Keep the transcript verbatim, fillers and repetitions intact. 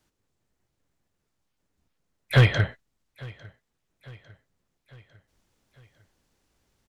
はいはい。はいはい。はいはい。はいはい。はいはい。